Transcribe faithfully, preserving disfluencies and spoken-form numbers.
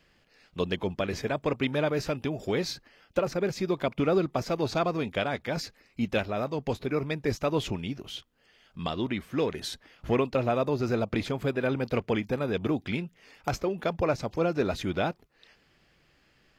donde comparecerá por primera vez ante un juez tras haber sido capturado el pasado sábado en Caracas y trasladado posteriormente a Estados Unidos. Maduro y Flores fueron trasladados desde la Prisión Federal Metropolitana de Brooklyn hasta un campo a las afueras de la ciudad,